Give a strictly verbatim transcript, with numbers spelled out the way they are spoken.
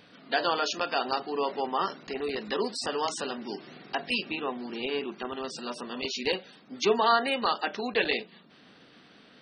ဒါကြောင့်အလ္လာဟ်ရှမတ်ကငါကိုယ်တော်ပေါ်မှာသင်တို့ရဲ့ဒရုဒ်ဆလဝတ်ဆလမ်ကိုအတိပေးတော်မူတယ်လို့တမန်တော်ဆလ္လာလ္လာဟ်အလัยဟိဝါဆလ္လမ်အမိန့်ရှိတယ်ဂျုမအာနေ့မှာအထူးတလဲ